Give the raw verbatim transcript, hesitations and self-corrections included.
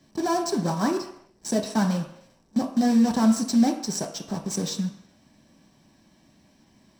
"To learn to ride?" said Fanny, not knowing what answer to make to such a proposition.